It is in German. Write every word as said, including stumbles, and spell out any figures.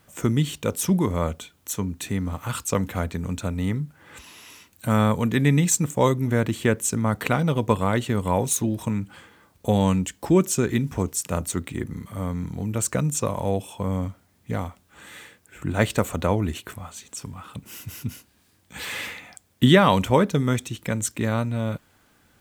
für mich dazugehört zum Thema Achtsamkeit in Unternehmen. Und in den nächsten Folgen werde ich jetzt immer kleinere Bereiche raussuchen und kurze Inputs dazu geben, um das Ganze auch ja, leichter verdaulich quasi zu machen. Ja, und heute möchte ich ganz gerne